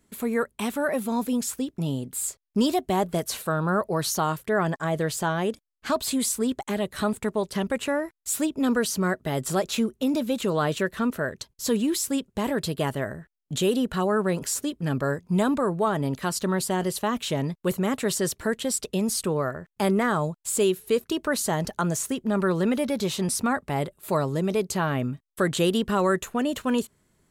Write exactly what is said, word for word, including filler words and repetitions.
For your ever-evolving sleep needs. Need a bed that's firmer or softer on either side? Helps you sleep at a comfortable temperature? Sleep Number Smart Beds let you individualize your comfort, so you sleep better together. J D Power ranks Sleep Number number one in customer satisfaction with mattresses purchased in-store. And now, save fifty percent on the Sleep Number Limited Edition Smart Bed for a limited time. For J D Power twenty twenty